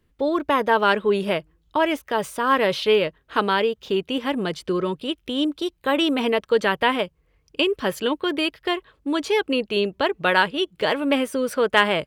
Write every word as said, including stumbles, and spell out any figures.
भरपूर पैदावार हुई है और इसका सारा श्रेय हमारे खेतिहर मजदूरों की टीम की कड़ी मेहनत को जाता है। इन फसलों को देखकर मुझे अपनी टीम पर बड़ा ही गर्व महसूस होता है।